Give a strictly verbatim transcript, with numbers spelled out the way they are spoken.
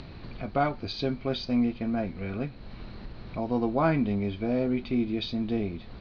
about the simplest thing you can make, really, although the winding is very tedious indeed.